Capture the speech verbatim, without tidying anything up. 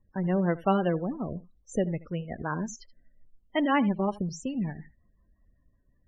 I know her father well, said McLean at last, and I have often seen her.